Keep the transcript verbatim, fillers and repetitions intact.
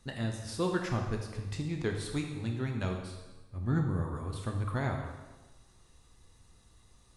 And as the silver trumpets continued their sweet lingering notes, a murmur arose from the crowd.